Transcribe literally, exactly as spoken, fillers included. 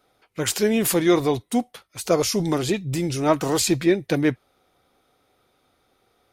L'extrem inferior del tub estava submergit dins un altre recipient també.